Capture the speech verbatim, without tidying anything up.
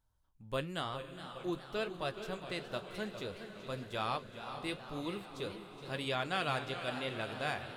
बन्ना उत्तर, पच्छम ते दक्खन च पंजाब ते पूरब च हरियाणा राज्य कन्नै लगदा ऐ।